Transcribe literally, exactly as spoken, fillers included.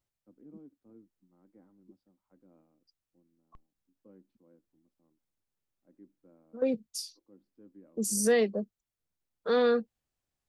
طب ايه رأيك طيب ما اجي اعمل مثلا حاجة تكون آه، دايت شوية، تكون مثلا اجيب آه، رايت. سكر ستيفيا او كده. ازاي ده؟ امم